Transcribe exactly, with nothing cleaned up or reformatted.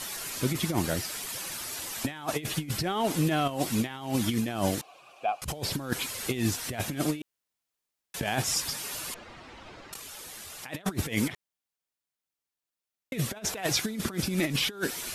They'll get you going, guys. Now, if you don't know, now you know that Pulse merch is definitely best at everything. It's best at screen printing and shirt